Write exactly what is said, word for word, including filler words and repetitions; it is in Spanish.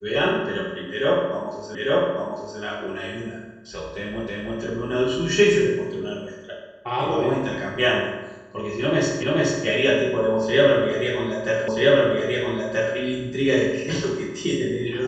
Vean, pero primero vamos a hacer, primero vamos a hacer una, una y una. O sea, usted muestre, muéstreme una suya y yo le muestro una nuestra. Ah, Y vamos bueno. intercambiando. Porque si no me, si no me quedaría tipo, le mostraría, pero me quedaría con la terrible, pero me quedaría con la terrible intriga de qué es lo que tienen ellos.